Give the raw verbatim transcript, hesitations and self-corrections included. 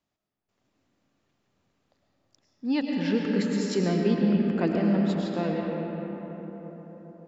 Нет жидкости стеновидной в коленном суставе.